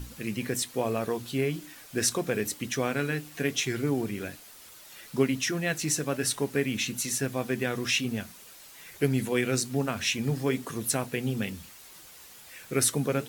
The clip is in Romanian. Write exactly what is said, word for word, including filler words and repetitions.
Ridică-ți poala rochiei, descopere-ți picioarele, treci râurile. Goliciunea ți se va descoperi și ți se va vedea rușinea. Îmi voi răzbuna și nu voi cruța pe nimeni. Răscumpărătorul